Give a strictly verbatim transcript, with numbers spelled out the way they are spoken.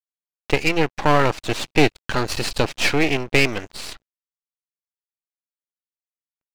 The inner part of the spit consists of three embayments.